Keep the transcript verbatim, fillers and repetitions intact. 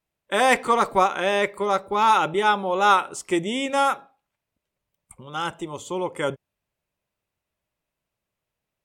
Eccola qua, eccola qua, abbiamo la schedina. Un attimo solo che